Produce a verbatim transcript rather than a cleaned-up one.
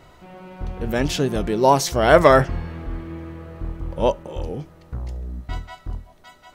Eventually they'll be lost forever. Uh-oh.